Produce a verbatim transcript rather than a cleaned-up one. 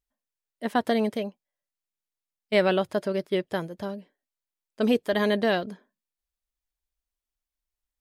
Jag fattar ingenting. Eva-Lotta tog ett djupt andetag. De hittade henne död.